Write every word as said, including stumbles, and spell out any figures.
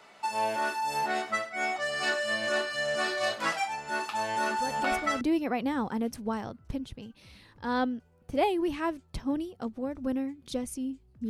But guess what? I'm doing it right now, and it's wild. Pinch me. Um, today we have Tony Award winner Jessie